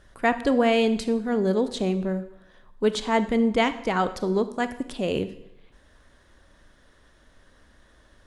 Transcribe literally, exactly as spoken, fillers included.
crept away into her little chamber, which had been decked out to look like the cave,